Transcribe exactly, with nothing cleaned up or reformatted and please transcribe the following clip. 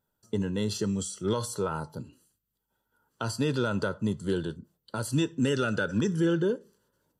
Indonesië moest loslaten. Als Nederland dat niet wilde, als niet, Nederland dat niet wilde,